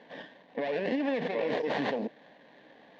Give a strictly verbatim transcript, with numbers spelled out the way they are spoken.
Well, even if it was, if it's a